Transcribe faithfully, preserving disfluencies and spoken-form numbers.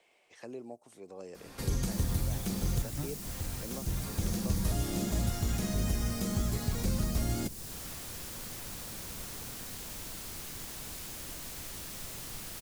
يخلي الموقف يتغير. انت ينفع ده خير انك